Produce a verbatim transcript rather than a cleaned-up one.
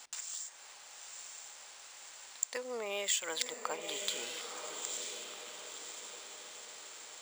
ты умеешь развлекать детей.